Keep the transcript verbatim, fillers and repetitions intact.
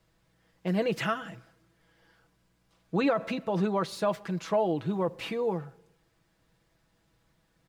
and any time. We are people who are self-controlled, who are pure.